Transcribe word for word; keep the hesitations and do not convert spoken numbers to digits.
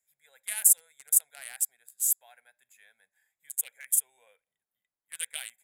he'd be like, yeah, so, you know, some guy asked me to spot him at the gym, and he was like, hey, so, uh, you're the guy, you